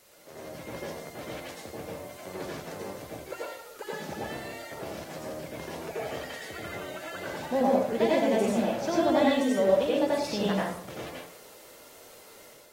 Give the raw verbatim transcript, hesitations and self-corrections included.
もう、歌がですね、正午のニュースを連発しています。